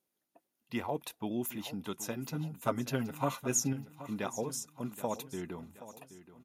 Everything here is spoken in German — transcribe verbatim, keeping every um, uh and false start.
Die hauptberuflichen Dozenten vermitteln Fachwissen in der Aus- und Fortbildung.